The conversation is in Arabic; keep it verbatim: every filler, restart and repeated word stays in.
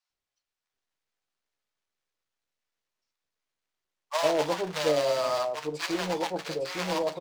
اه باخد آه، بروتين وباخد كرياتين وباخد